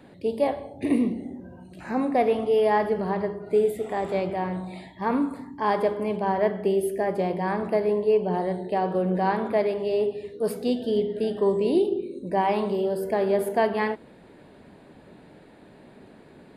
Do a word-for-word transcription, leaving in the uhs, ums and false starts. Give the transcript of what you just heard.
ठीक है। हम करेंगे आज भारत देश का जयगान, हम आज अपने भारत देश का जयगान करेंगे, भारत का गुणगान करेंगे, उसकी कीर्ति को भी गाएंगे, उसका यश का ज्ञान